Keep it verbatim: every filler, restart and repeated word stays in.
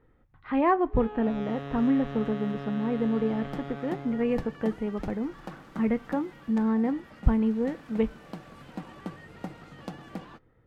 ஹயாவை பொறுத்தளவில் தமிழில் சொல்கிறதுன்னு சொன்னால் இதனுடைய அர்த்தத்துக்கு நிறைய சொற்கள் தேவைப்படும். அடக்கம், நாணம், பணிவு, வெட்